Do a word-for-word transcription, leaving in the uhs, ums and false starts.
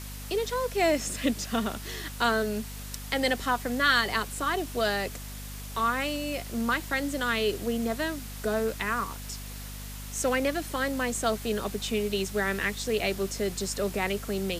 in a childcare centre. Um, and then apart from that, outside of work, I, my friends and I, we never go out. So I never find myself in opportunities where I'm actually able to just organically meet